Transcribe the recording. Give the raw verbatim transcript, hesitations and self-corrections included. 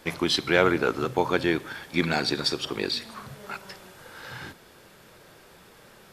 koji se prijavili da, da pohađaju gimnazije na srpskom jeziku.